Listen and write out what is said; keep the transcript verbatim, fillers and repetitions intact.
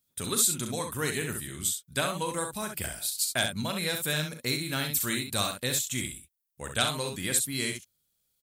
To listen to more great interviews, download our podcasts at money f m eight nine three dot s g or download the S B H